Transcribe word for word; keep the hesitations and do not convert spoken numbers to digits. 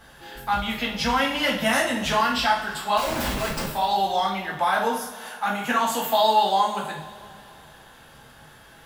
Um, you can join me again in John chapter twelve if you'd like to follow along in your Bibles. Um, you can also follow along with the